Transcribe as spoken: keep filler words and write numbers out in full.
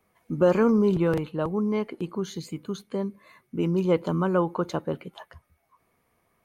Berrehun milioi lagunek ikusi zituzten bi mila hamalauko txapelketak.